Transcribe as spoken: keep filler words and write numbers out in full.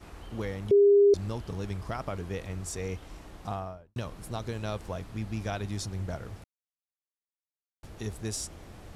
where you milk the living crap out of it and say, uh, no, it's not good enough. Like we, we got to do something better. If this